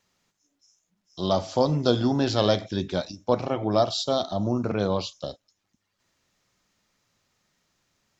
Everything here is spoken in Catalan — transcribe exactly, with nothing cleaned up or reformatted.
La font de llum és elèctrica i pot regular-se amb un reòstat.